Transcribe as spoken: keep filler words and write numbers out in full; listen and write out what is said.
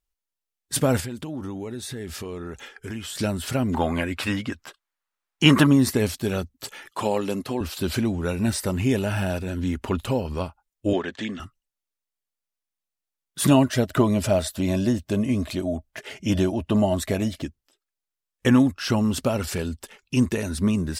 Sparfeldt oroade sig för Rysslands framgångar i kriget. Inte minst efter att Karl den tolfte förlorade nästan hela hären vid Poltava året innan. Snart satt kungen fast vid en liten ynklig ort i det ottomanska riket. En ort som Sparfeldt inte ens mindes